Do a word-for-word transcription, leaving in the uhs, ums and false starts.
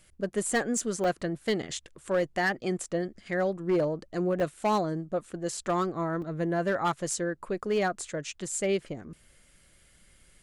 But the sentence was left unfinished, for at that instant Harold reeled and would have fallen but for the strong arm of another officer quickly outstretched to save him.